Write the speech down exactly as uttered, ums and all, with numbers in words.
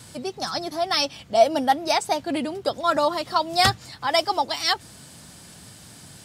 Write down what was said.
chi tiết nhỏ như thế này để mình đánh giá xe có đi đúng chuẩn model hay không nha. Ở đây có một cái áo